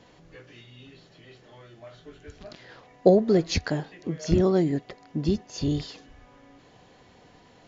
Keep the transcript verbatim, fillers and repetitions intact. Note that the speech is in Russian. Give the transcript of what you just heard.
облачко делают детей